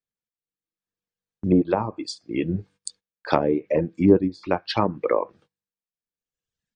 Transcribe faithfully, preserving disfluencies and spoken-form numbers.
Ni lavis nin kaj eniris la ĉambron.